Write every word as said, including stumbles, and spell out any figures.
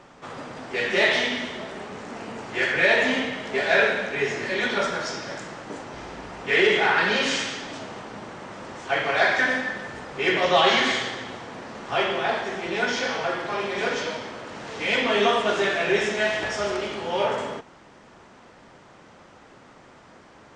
يا تاكي يا برادي يا قلب ريزي. اليوترس نفس الكلام، يا يبقى عنيف هايبر اكتف، يا يبقى ضعيف هايبو اكتف انيرشيا او هايبوتونيك انيرشيا، يا اما يلفظ زي الاريزميا يحصل له اي كو ار